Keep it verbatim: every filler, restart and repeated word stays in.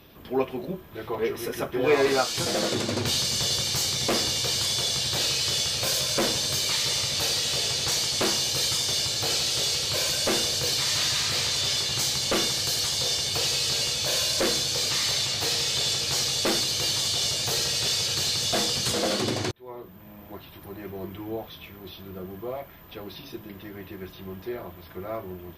pour l'autre groupe. D'accord. Ça, ça pourrait aller là. Moi qui te connais bon, en dehors, si tu veux aussi de Dagoba, tu as aussi cette intégrité vestimentaire, parce que là, bon,